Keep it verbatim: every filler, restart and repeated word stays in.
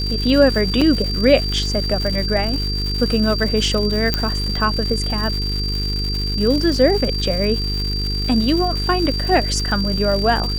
"If you ever do get rich," said Governor Gray, looking over his shoulder across the top of his cab, "you'll deserve it, Jerry, and you won't find a curse come with your wealth."